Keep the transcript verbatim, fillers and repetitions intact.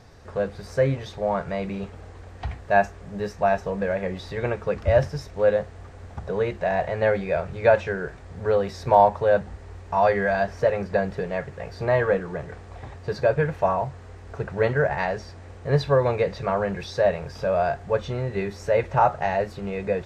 clip. So say you just want maybe that's this last little bit right here. So you're gonna click S to split it, delete that, and there you go. You got your really small clip, all your uh, settings done to it and everything. So now you're ready to render. So let's go up here to File, click Render As, and this is where we're gonna get to my render settings. So uh, what you need to do, save top as. You need to go